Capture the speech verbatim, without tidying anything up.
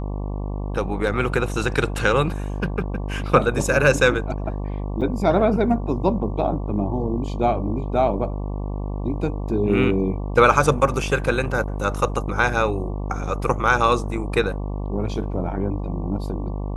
طب وبيعملوا كده في تذاكر الطيران ولا دي سعرها ثابت؟ لا دي سعرها بقى زي ما انت تظبط بقى، انت ما هو ملوش دعوه، ملوش دعوه بقى. انت ت... امم طب على حسب برضو الشركة اللي انت هت- هتخطط معاها وهتروح معاها قصدي وكده. ولا شركه ولا حاجه، انت مع نفسك